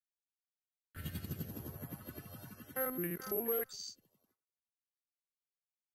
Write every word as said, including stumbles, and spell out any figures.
Happy Comics.